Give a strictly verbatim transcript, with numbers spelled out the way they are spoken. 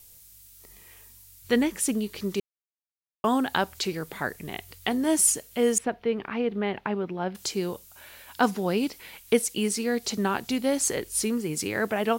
The next thing you can do is own up to your part in it. And this is something I admit I would love to avoid. It's easier to not do this. It seems easier, but I don't